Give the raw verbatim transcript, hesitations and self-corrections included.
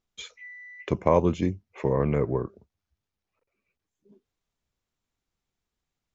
topology for our network.